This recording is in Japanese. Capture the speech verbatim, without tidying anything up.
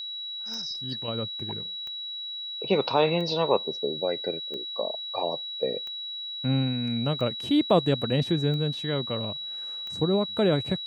キーパーだったけど。結構大変じゃなかったですか、奪い取るというか、変わって。うーん、なんかキーパーってやっぱ練習全然違うから、そればっかりは結